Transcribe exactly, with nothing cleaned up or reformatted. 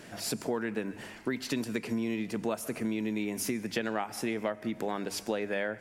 supported and reached into the community to bless the community and see the generosity of our people on display there.